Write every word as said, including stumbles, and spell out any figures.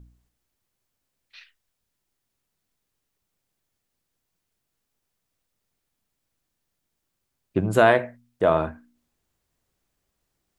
Chính xác. Trời.